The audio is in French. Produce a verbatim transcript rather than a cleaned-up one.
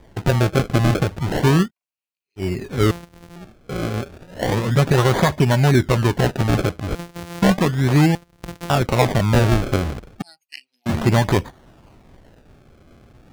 c'est un méthode commence à pousser, et euh, euh, on a qu'elle ressorte au moment où les pommes de terre commencent à pousser. Quand on disait, ah, elle commence à manger. C'est donc